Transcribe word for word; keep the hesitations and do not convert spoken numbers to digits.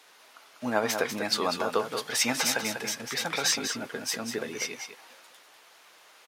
Una vez terminen su mandato, los presidentes salientes empiezan a recibir una pensión vitalicia.